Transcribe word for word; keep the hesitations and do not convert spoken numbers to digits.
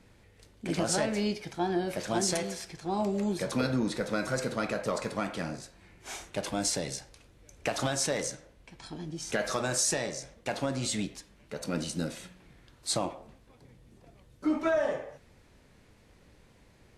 quatre-vingt-huit, quatre-vingt-neuf, quatre-vingt-dix, quatre-vingt-onze, quatre-vingt-douze, quatre-vingt-treize, quatre-vingt-quatorze, quatre-vingt-quinze, quatre-vingt-seize, quatre-vingt-seize, quatre-vingt-dix-sept, quatre-vingt-seize, quatre-vingt-dix-huit, quatre-vingt-dix-neuf, cent. Coupé!